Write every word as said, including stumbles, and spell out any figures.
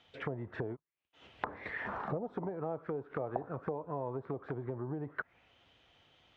twenty-two. I must admit, when I first tried it, I thought, oh, this looks like it's going to be really